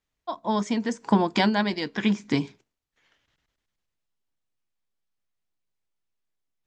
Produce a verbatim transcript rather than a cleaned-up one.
o, o sientes como que anda medio triste.